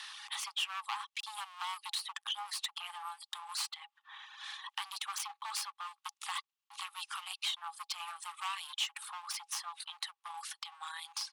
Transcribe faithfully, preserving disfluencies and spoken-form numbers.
As he drove up, he and Margaret stood close together on the doorstep, and it was impossible but that the recollection of the day of the riot should force itself into both their minds.